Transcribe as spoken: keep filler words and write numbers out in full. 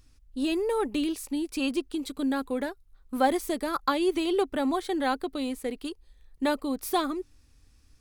ఎన్నో డీల్స్ని చేజిక్కించుకున్నా కూడా వరుసగా ఐదేళ్ళు ప్రమోషన్ రాకపోయేసరికి నాకు ఉత్సాహం